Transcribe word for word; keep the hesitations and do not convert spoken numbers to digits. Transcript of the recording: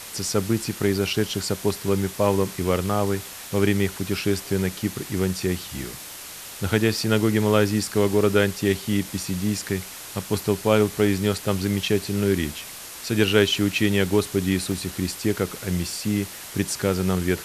Со событий, произошедших с апостолами Павлом и Варнавой во время их путешествия на Кипр и в Антиохию. Находясь в синагоге малоазийского города Антиохии Писидийской, апостол Павел произнес там замечательную речь, содержащую учение о Господе Иисусе Христе как о Мессии, предсказанном в Ветхом